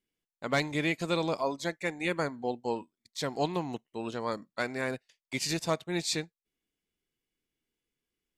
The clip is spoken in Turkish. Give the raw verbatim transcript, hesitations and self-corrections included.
Ya ben geriye kadar al alacakken niye ben bol bol gideceğim? Onunla mı mutlu olacağım abi? Ben yani geçici tatmin için